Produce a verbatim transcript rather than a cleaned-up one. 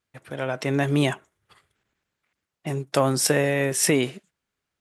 pero la tienda es mía. Entonces, sí.